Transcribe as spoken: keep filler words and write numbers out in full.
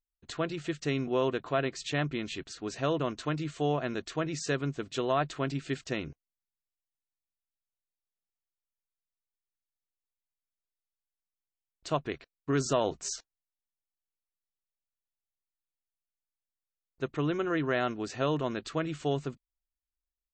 The twenty fifteen World Aquatics Championships was held on the twenty-fourth and the twenty-seventh of July twenty fifteen. Topic: Results. The preliminary round was held on the twenty-fourth of